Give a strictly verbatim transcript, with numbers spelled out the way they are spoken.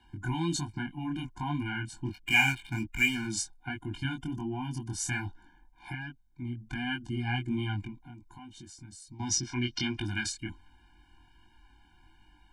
The groans of my older comrades, whose gasps and prayers I could hear through the walls of the cell, helped me bear the agony until unconsciousness mercifully came to the rescue.